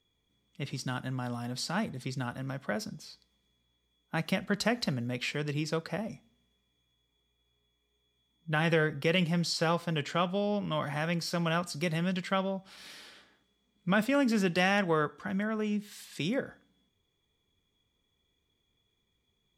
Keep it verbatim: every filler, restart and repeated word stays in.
if he's not in my line of sight, if he's not in my presence? I can't protect him and make sure that he's okay. Neither getting himself into trouble nor having someone else get him into trouble. My feelings as a dad were primarily fear.